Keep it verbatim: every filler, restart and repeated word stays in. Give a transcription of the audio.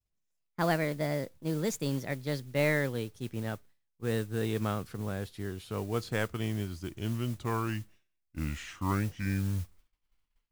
However, the new listings are just barely keeping up with the amount from last year. So what's happening is the inventory is shrinking